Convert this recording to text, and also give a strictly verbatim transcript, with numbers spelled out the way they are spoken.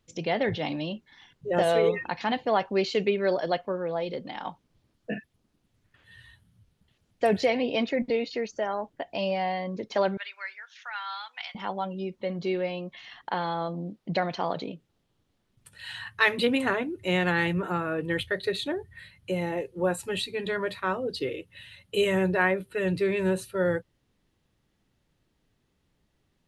together, Jamie. Yes, so I kind of feel like we should be re- like we're related now. So Jamie, introduce yourself and tell everybody where you're from and how long you've been doing um, dermatology. I'm Jamie Heim, and I'm a nurse practitioner at West Michigan Dermatology. And I've been doing this for